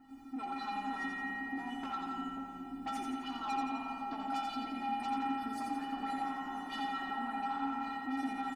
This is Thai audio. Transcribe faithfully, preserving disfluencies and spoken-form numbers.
หนูทำงานได้ตามประสิทธิภาพแล้วก็ตรงกับที่ได้ต้องการคือส่งงานตรงเวลาทำงานตรงเวลาไม่เคยมา